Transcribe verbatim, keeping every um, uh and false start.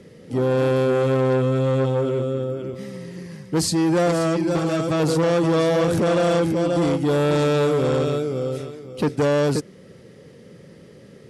رسیدم به نفس‌های آخرم دیگر که دست